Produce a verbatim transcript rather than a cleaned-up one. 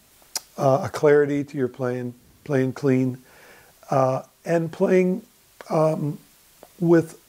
uh, a clarity to your playing, playing clean, uh, and playing um, with